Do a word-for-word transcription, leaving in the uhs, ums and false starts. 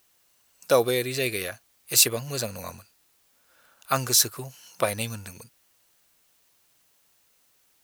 दावबायारि जायगाया एसेबां मोजां नङामोन। आं गोसोखौ बायनाय मोनदोंमोन।